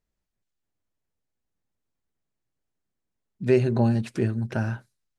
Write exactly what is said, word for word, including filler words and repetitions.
Vergonha de perguntar.